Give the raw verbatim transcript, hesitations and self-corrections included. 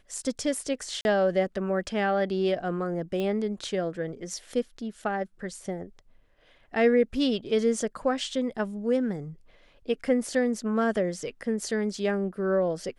Statistics show that the mortality among abandoned children is fifty-five percent. I repeat, it is a question of women. It concerns mothers. It concerns young girls. It